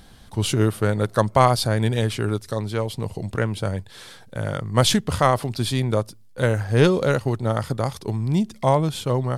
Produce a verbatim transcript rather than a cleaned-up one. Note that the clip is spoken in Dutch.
S Q L Server. En dat kan PaaS zijn in Azure. Dat kan zelfs nog on-prem zijn. Uh, maar super gaaf om te zien dat er heel erg wordt nagedacht om niet alles zomaar